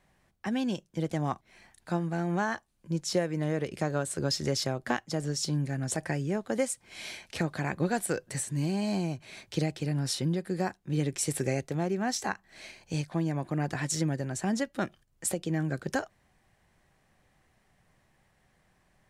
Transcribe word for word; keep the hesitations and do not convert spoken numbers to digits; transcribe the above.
雨に濡れても。こんばんは。日曜日の夜いかがお過ごしでしょうか。ジャズシンガーの坂井陽子です。今日からごがつですね。キラキラの新緑が見れる季節がやってまいりました。えー、今夜もこの後はちじまでのさんじゅっぷん、素敵な音楽と